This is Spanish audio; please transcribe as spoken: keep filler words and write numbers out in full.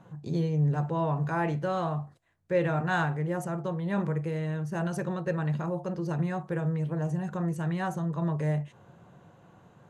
y la puedo bancar y todo. Pero nada, quería saber tu opinión porque, o sea, no sé cómo te manejas vos con tus amigos, pero mis relaciones con mis amigas son como que